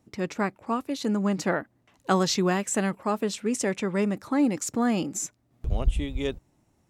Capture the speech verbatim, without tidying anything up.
to attract crawfish in the winter. L S U Ag Center crawfish researcher Ray McLean explains. Once you get